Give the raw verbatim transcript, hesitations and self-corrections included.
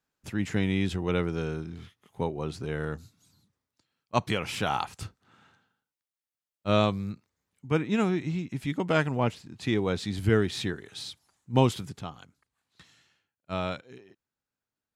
three trainees or whatever the quote was there, up the other shaft. Um, but, you know, he, if you go back and watch T O S, he's very serious most of the time. Uh,